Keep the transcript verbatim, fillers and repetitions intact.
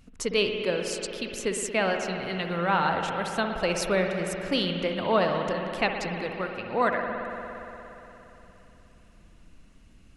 To date, Ghost keeps his skeleton in a garage or someplace where it is cleaned and oiled and kept in good working order.